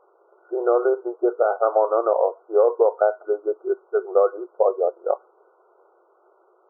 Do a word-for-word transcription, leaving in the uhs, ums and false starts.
فینال لیگ قهرمانان آسیا با قتل یک استقلالی پایان یافت.